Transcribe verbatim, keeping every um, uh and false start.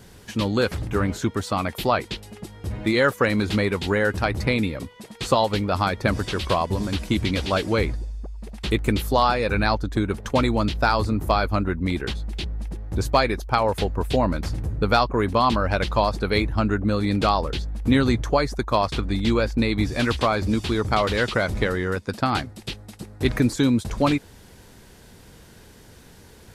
lift during supersonic flight. The airframe is made of rare titanium, solving the high temperature problem and keeping it lightweight. It can fly at an altitude of twenty-one thousand five hundred meters. Despite its powerful performance, the Valkyrie bomber had a cost of eight hundred million dollars, nearly twice the cost of the U S Navy's Enterprise nuclear-powered aircraft carrier at the time. It consumes twenty